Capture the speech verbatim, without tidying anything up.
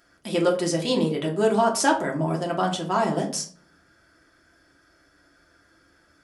He looked as if he needed a good hot supper more than a bunch of violets.